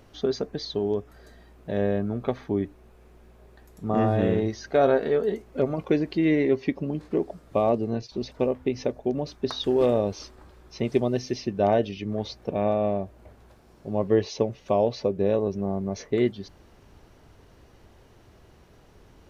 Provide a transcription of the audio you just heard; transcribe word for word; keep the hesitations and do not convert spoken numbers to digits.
sou essa pessoa, é, nunca fui. Uhum. Mas, cara, eu- é uma coisa que eu fico muito preocupado, né? Se você parar pra pensar como as pessoas sentem uma necessidade de mostrar uma versão falsa delas na- nas redes.